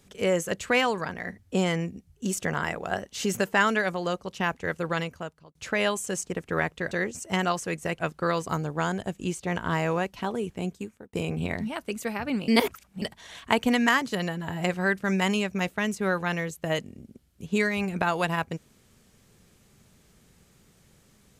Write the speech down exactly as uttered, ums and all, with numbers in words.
is a trail runner in Eastern Iowa. She's the founder of a local chapter of the running club called Trails, Associative Directors, and also executive of Girls on the Run of Eastern Iowa. Kelly, thank you for being here. Yeah, thanks for having me. Next, I can imagine, and I've heard from many of my friends who are runners that hearing about what happened